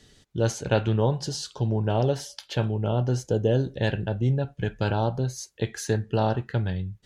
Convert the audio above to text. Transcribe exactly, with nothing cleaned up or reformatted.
Las radunonzas communalas chammunadas dad el eran adina preparadas exemplaricamein.